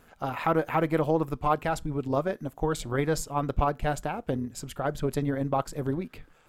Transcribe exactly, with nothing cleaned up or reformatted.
uh, how to how to get a hold of the podcast, we would love it. And of course, rate us on the podcast app and subscribe so it's in your inbox every week.